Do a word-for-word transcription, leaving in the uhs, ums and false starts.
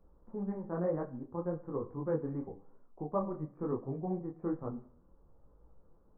총생산의 약 이 퍼센트로 두 배 늘리고 국방부 지출을 공공지출 전